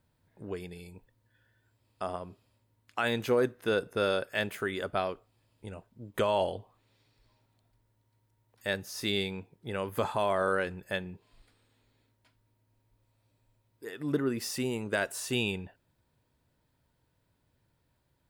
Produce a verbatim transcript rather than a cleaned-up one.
waning. Um, I enjoyed the, the entry about, you know, Gaul and seeing, you know, Vahar and, and literally seeing that scene